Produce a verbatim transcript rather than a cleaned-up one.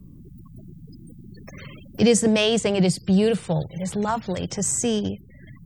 It is amazing, it is beautiful, it is lovely to see